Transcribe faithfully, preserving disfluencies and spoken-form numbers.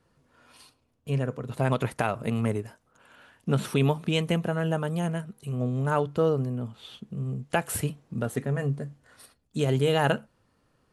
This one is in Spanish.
Y el aeropuerto estaba en otro estado, en Mérida. Nos fuimos bien temprano en la mañana en un auto donde nos... un taxi, básicamente. Y al llegar